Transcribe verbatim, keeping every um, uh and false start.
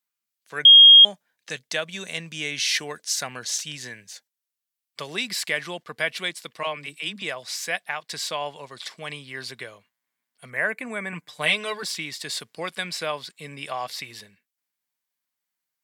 For example, the W N B A's short summer seasons. The league's schedule perpetuates the problem the A B L set out to solve over twenty years ago. American women playing overseas to support themselves in the off-season.